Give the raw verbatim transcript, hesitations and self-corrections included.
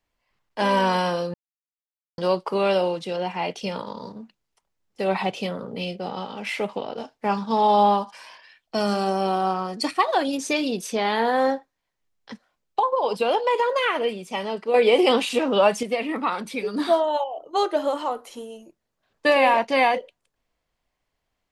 嗯，很多歌的，我觉得还挺，就是还挺那个适合的。然后，呃，就还有一些以前，包括我觉得麦当娜的以前的歌也挺适合去健身房听的。呃，望着很好听。对呀，对呀，